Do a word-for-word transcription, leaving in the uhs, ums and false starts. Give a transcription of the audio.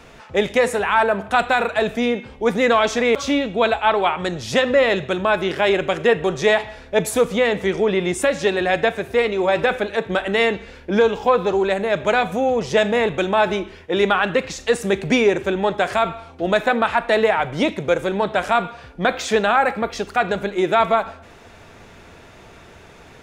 الكاس العالم قطر ألفين واثنين وعشرين، شيق ولا أروع من جمال بالماضي غير بغداد بنجاح بسفيان فيغولي اللي سجل الهدف الثاني وهدف الاطمئنان للخضر. ولهنا برافو جمال بالماضي اللي ما عندكش اسم كبير في المنتخب وما ثم حتى لاعب يكبر في المنتخب، ماكش في نهارك ماكش تقدم في الإضافة.